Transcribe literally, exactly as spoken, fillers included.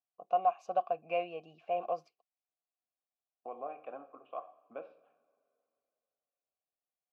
واطلع صدقة جارية ليه، فاهم قصدي؟ والله كلامك كله صح، بس